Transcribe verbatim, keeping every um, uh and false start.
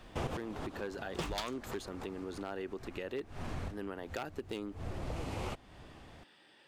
because I longed for something and was not able to get it, and then when I got the thing,